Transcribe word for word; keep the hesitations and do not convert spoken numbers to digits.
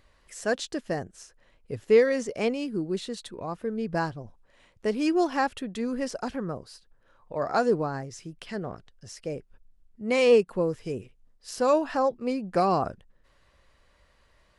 Such defense, if there is any who wishes to offer me battle, that he will have to do his uttermost, or otherwise he cannot escape. Nay, quoth he, so help me God.